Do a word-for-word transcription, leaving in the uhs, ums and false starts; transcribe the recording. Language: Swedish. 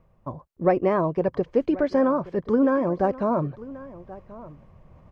Right now, get up to fifty percent off at Blue Nile dot com.